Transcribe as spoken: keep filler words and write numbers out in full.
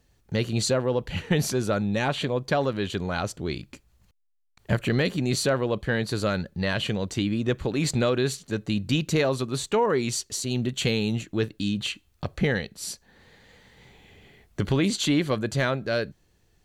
making several appearances on national television last week. After making these several appearances on national T V, the police noticed that the details of the stories seemed to change with each appearance. The police chief of the town uh,